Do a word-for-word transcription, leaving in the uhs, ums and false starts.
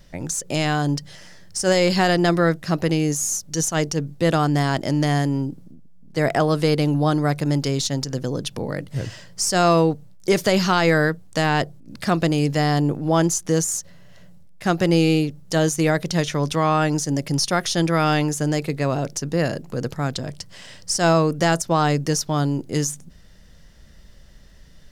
And so they had a number of companies decide to bid on that, and then they're elevating one recommendation to the village board. Good. So if they hire that company, then once this company does the architectural drawings and the construction drawings, then they could go out to bid with a project. So that's why this one is